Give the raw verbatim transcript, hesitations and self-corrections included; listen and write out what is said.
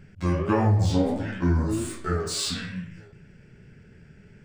The guns of the earth at sea.